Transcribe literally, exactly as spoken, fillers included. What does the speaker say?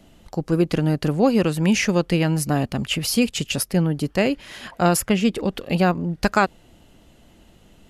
куп повітряної тривоги розміщувати, я не знаю, там, чи всіх, чи частину дітей. Скажіть, от я така